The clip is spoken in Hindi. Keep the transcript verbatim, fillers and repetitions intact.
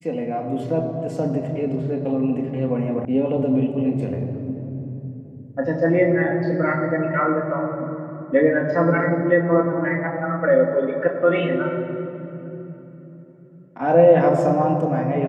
चलेगा। आप दूसरा शर्ट दिखाइए, दूसरे कलर में दिखाइए, बढ़िया बढ़िया। ये वाला तो बिल्कुल नहीं चलेगा। अच्छा चलिए, मैं अच्छे ब्रांड का निकाल देता हूँ, लेकिन अच्छा ब्रांड के लिए थोड़ा सा महंगा लाना पड़ेगा, कोई दिक्कत तो नहीं है ना? अरे हर सामान तो महंगा ही